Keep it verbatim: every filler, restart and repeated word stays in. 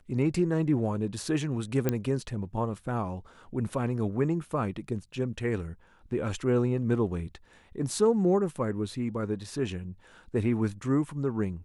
In eighteen ninety-one, a decision was given against him upon a foul when fighting a winning fight against Jim Taylor, the Australian middleweight, and so mortified was he by the decision that he withdrew from the ring.